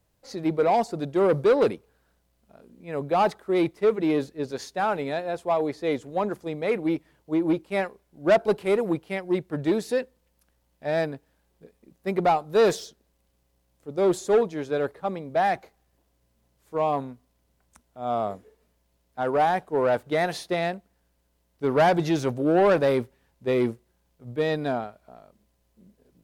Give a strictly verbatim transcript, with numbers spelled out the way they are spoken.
but also the durability. Uh, you know, God's creativity is, is astounding. That's why we say it's wonderfully made. We, we, we can't replicate it. We can't reproduce it. And think about this. For those soldiers that are coming back from uh, Iraq or Afghanistan, the ravages of war, they've, they've been uh, uh,